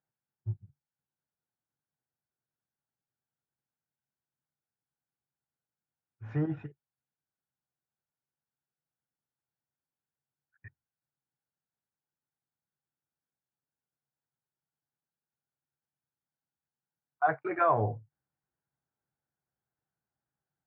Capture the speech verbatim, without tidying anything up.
Sim, sim. Ah, que legal.